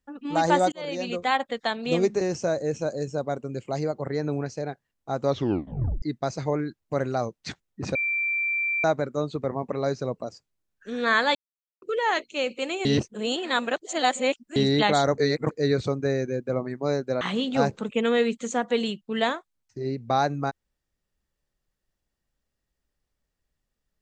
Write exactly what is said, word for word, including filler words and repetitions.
Muy Flash iba fácil de corriendo. debilitarte ¿No también. viste esa, esa, esa parte donde Flash iba corriendo en una escena a toda su... y pasa Hall por el lado? Y se da, perdón, Superman por el lado y se lo pasa. Nada, película que tiene Y Green, bro, se la hace el sí, Flash. claro, ellos, ellos son de, de, de lo mismo de, de la... Ay, yo, Ah, ¿por qué no me viste esa película? sí, Batman.